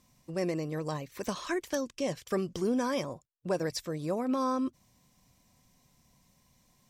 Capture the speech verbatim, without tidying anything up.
women in your life with a heartfelt gift from Blue Nile. Whether it's for your mom